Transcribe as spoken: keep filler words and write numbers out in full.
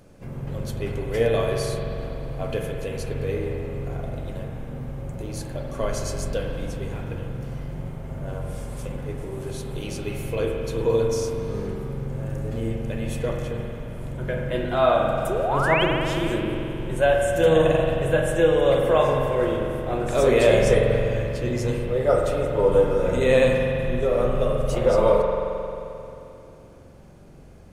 Once people realise how different things can be, uh, you know, these crises don't need to be happening. Uh, I think people will just easily float towards uh, the new, a new structure. Okay. And uh, on the topic of cheesing, is that still is that still a problem for you? On the oh yeah, cheesing. cheesing. Well, you got the cheese board over there. Yeah. You got a lot of cheese. You got a lot.